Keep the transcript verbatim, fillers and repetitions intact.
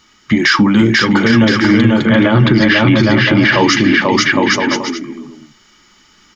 Spielschule der Kölner Bühne erlernte sie schließlich die Schauspielschule.